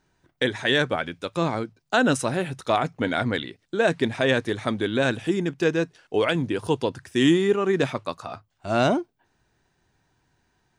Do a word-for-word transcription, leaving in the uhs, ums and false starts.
الحياة بعد التقاعد، أنا صحيح تقاعدت من عملي، لكن حياتي الحمد لله الحين ابتدت وعندي خطط كثيرة أريد أحققها. ها؟